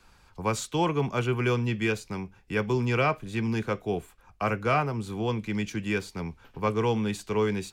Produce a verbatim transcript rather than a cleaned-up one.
Восторгом оживлен небесным, я был не раб земных оков, органом звонким и чудесным в огромной стройности